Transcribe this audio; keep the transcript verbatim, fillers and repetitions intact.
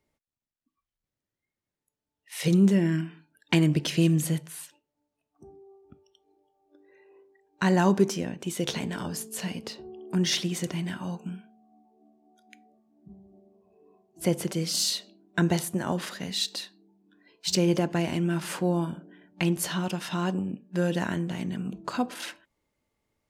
Finde einen bequemen Sitz. Erlaube dir diese kleine Auszeit und schließe deine Augen. Setze dich am besten aufrecht. Stell dir dabei einmal vor, ein zarter Faden würde an deinem Kopf